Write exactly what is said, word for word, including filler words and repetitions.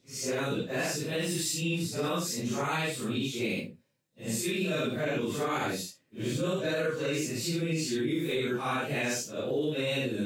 Set out the best defensive schemes, dunks, and tries from each game. And speaking of incredible tries, there's no better place than tuning into your new favorite podcast, The Old Man and the